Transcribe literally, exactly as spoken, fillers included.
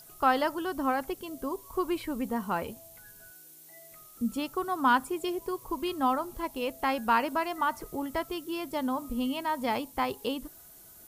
কয়লাগুলো ধরাতে কিন্তু খুবই সুবিধা হয়। যে কোনো মাছই যেহেতু খুবই নরম থাকে, তাই বারে বারে মাছ উল্টাতে গিয়ে যেন ভেঙে না যায়, তাই এই